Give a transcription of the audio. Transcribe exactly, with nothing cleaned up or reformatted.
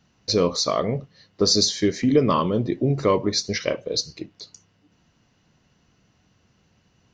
auch sagen, dass es für viele Namen die unglaublichsten Schreibweisen gibt.